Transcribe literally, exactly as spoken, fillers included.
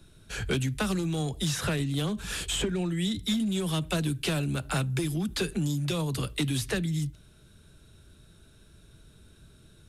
euh, du Parlement israélien. Selon lui, il n'y aura pas de calme à Beyrouth, ni d'ordre et de stabilité